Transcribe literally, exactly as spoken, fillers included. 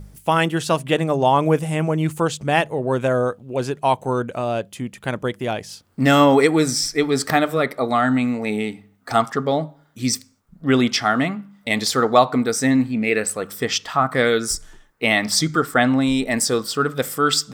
find yourself getting along with him when you first met, or were there was it awkward uh, to to kind of break the ice? No, it was it was kind of like alarmingly comfortable. He's really charming and just sort of welcomed us in. He made us like fish tacos and super friendly. And so sort of the first